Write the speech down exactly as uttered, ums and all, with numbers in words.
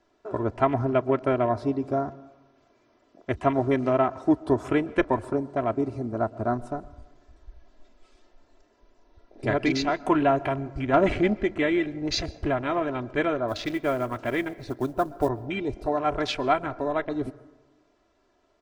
porque estamos en la puerta de la Basílica. Estamos viendo ahora justo frente por frente a la Virgen de la Esperanza. Fíjate, Isaac, con la cantidad de gente que hay en esa explanada delantera de la Basílica de la Macarena, que se cuentan por miles, toda la Resolana, toda la calle